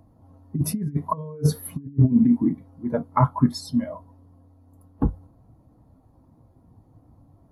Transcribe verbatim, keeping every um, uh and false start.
It is a colorless, flammable liquid with an acrid smell.